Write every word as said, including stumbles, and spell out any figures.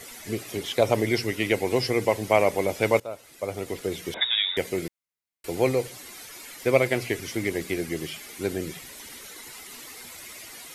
Φυσικά θα μιλήσουμε και για ποδόσφαιρο. Υπάρχουν πάρα πολλά θέματα. Παναθηναϊκός παίζει και γι' αυτό το Βόλο. Δεν παρακάνεις και Χριστούγεννα, κύριε Διονύση. Δεν μείνει.